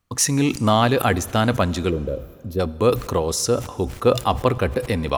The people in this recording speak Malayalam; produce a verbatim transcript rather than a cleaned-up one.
ബോക്സിംഗിൽ നാല് അടിസ്ഥാന പഞ്ചുകളുണ്ട്: ജബ്, ക്രോസ്, ഹുക്ക്, അപ്പർകട്ട് എന്നിവ.